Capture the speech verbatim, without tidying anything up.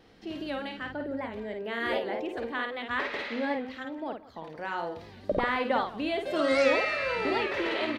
ทีเดียวนะคะก็ดูแลเงินง่ายและที่สำคัญนะคะเงินทั้งหมดของเราได้ดอกเบี้ยสูงด้วย ที เอ็ม